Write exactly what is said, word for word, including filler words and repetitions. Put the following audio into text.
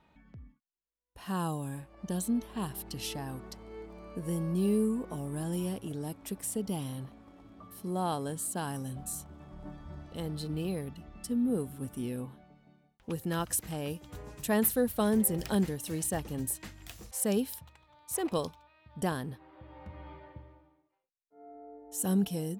Power doesn't have to shout. The new Aurelia electric sedan. Flawless silence. Engineered to move with you. With Knox Pay, transfer funds in under three seconds. Safe, simple, done. Some kids